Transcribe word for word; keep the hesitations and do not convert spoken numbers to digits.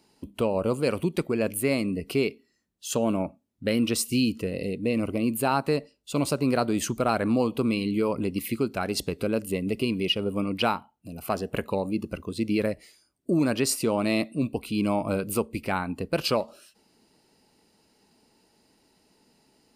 ovvero tutte quelle aziende che sono ben gestite e ben organizzate sono state in grado di superare molto meglio le difficoltà rispetto alle aziende che invece avevano già, nella fase pre-Covid per così dire, una gestione un pochino eh, zoppicante. Perciò